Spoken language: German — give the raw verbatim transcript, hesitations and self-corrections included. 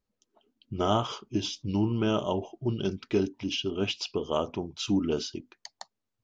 Nach ist nunmehr auch unentgeltliche Rechtsberatung zulässig.